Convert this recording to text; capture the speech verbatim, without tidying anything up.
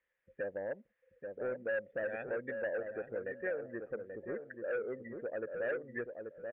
sehr warm. Sehr warm. Und ähm, seine ja, Freundin war auf der Toilette und wir kommen zurück, äh, irgendwie so alle drei und wir alle drei.